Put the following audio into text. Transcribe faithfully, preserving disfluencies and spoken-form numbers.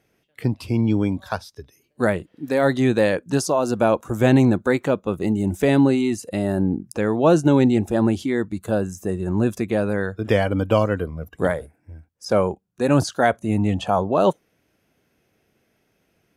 continuing custody. Right. They argue that this law is about preventing the breakup of Indian families, and there was no Indian family here because they didn't live together. The dad and the daughter didn't live together. Right. Yeah. So they don't scrap the Indian child welfare.